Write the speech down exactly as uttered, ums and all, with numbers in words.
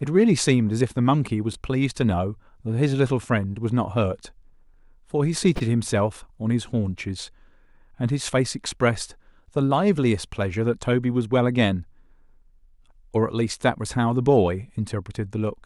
It really seemed as if the monkey was pleased to know that his little friend was not hurt, for he seated himself on his haunches, and his face expressed the liveliest pleasure that Toby was well again, or at least that was how the boy interpreted the look.